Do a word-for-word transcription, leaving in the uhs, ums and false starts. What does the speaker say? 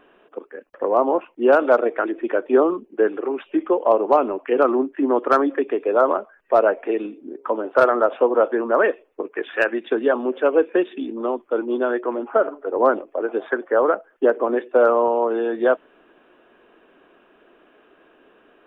porque probamos ya la recalificación del rústico a urbano, que era el último trámite que quedaba para que el, comenzaran las obras de una vez, porque se ha dicho ya muchas veces y no termina de comenzar, pero bueno, parece ser que ahora ya con esto eh, ya